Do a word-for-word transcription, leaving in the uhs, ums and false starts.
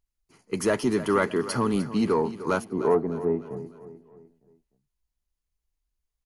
Executive Director Tony Beadle left the organization.